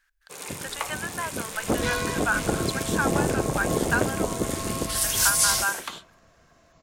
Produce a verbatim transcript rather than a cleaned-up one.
Dydw i ddim yn meddwl mai dyna'r cyfan, achos mae llawer o'r gwaith dal ar ôl i fi yn y rhan arall.